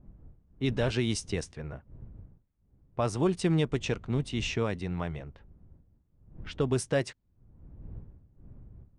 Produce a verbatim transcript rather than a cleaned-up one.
И даже естественно. Позвольте мне подчеркнуть еще один момент. Чтобы стать